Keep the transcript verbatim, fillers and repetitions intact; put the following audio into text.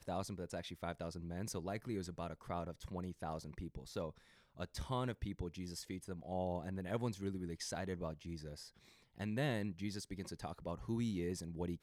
thousand, but that's actually five thousand men. So likely it was about a crowd of twenty thousand people. So a ton of people, Jesus feeds them all. And then everyone's really, really excited about Jesus. And then Jesus begins to talk about who he is and what he